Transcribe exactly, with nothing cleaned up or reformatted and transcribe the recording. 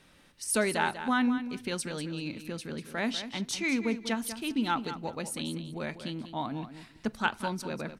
So that, one, it feels really new, it feels really fresh, and two, we're just keeping up with what we're seeing working on the platforms where we're